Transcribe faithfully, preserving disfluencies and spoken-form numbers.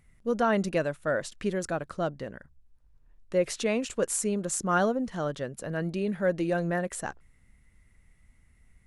We'll dine together first. Peter's got a club dinner. They exchanged what seemed a smile of intelligence, and Undine heard the young man accept.